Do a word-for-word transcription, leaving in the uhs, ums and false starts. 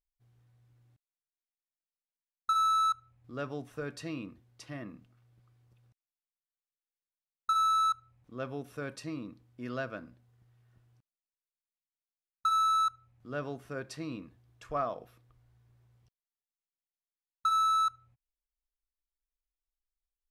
Level thirteen, ten. Level thirteen, eleven. Level thirteen, twelve.